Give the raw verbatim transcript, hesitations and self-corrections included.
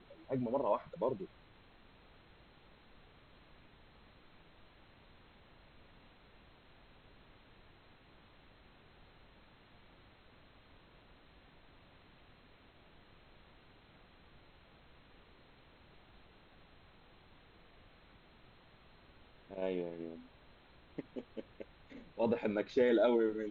هجمه مره واحده برضه. ايوه ايوه. واضح انك شايل قوي